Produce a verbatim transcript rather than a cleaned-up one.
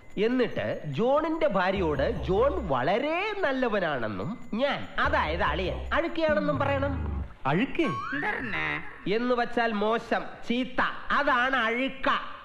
എന്നിട്ട് ജോണിന്റെ ഭാര്യയോട് ജോൺ വളരെ നല്ലവനാണെന്നും ഞാൻ അതായത് അളിയൻ അഴുക്കയാണെന്നും പറയണം. അഴുക്ക് എന്ന് വച്ചാൽ മോശം, ചീത്ത, അതാണ് അഴുക്ക.